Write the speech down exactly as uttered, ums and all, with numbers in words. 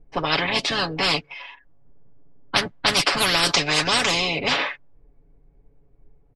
그 말을 해주는데, 아니, 아니, 그걸 나한테 왜 말해?